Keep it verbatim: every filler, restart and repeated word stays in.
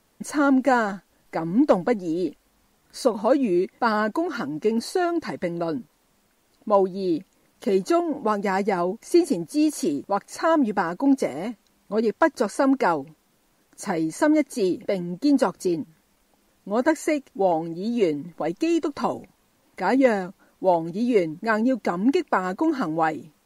參加感動不已，屬可與罷工行徑相提並論。無疑其中或也有先前支持或參與罷工者，我亦不作深究，齊心一致並肩作戰。我得悉黃議員為基督徒，假若黃議員硬要感激罷工行為，